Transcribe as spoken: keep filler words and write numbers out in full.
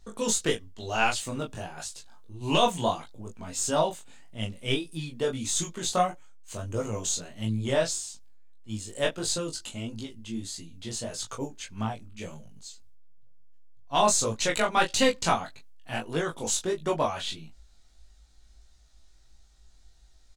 Lyrical Spit blast from the past. Lovelock with myself and A E W superstar Thunder Rosa. And yes, these episodes can get juicy. Just ask Coach Mike Jones. Also, check out my TikTok at Lyrical Spit Dobashi.